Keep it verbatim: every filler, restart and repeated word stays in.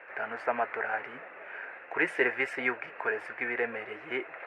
z'amadolari kuri serivisi y'ubwikorezi bw'ibiremereye